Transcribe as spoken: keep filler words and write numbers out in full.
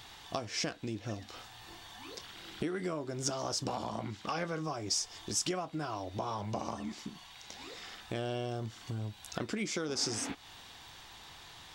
I shan't need help. Here we go, Gonzalez Bomb. I have advice. Just give up now. Bomb, bomb. Um, well, I'm pretty sure this is...